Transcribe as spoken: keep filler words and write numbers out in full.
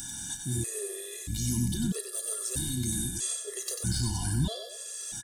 Guillaume deux, un jour allemand.